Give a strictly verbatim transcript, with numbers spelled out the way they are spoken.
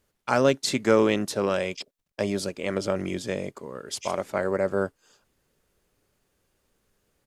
I like to go into like I use like Amazon Music or Spotify or whatever.